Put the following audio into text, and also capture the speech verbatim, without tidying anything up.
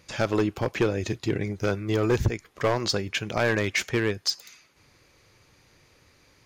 heavily populated during the Neolithic, Bronze Age and Iron Age periods.